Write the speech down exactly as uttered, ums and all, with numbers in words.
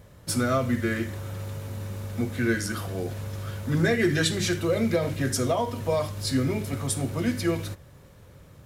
צנעה בידי מוקירי זכרו. מנגד, יש מי שטוען גם כי אצל לאוטרבך ציונות וקוסמופוליטיות